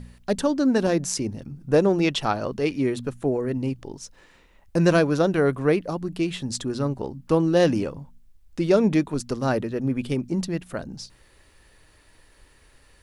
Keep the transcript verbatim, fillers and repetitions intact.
I told him that I had seen him, then only a child, eight years before in Naples, and that I was under great obligations to his uncle, Don Lelio. The young duke was delighted, and we became intimate friends.